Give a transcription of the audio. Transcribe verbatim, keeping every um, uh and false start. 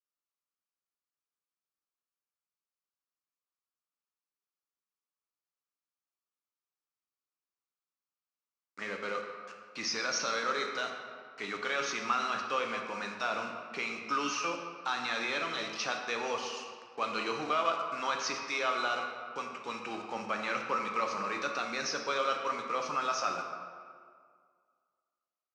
Mira, pero quisiera saber ahorita, que yo creo, si mal no estoy, me comentaron que incluso añadieron el chat de voz. Cuando yo jugaba no existía hablar con, con tus compañeros por micrófono. Ahorita también se puede hablar por micrófono en la sala.